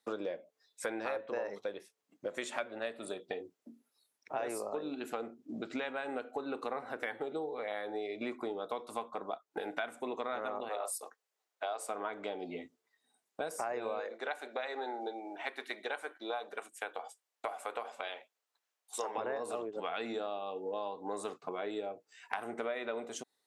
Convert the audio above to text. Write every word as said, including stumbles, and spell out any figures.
اللعب، فالنهايه بتبقى مختلفه، مفيش حد نهايته زي التاني. ايوه كل بتلاقي بقى انك كل قرار هتعمله يعني ليه قيمه، تقعد تفكر بقى، انت عارف كل قرار هتاخده هيأثر هيأثر معاك جامد يعني. بس أيوة. الجرافيك بقى ايه، من من حته الجرافيك، لا الجرافيك فيها تحفه تحفه تحفه يعني، خصوصا مع المناظر الطبيعيه والمناظر الطبيعيه. عارف انت بقى ايه، لو انت شفت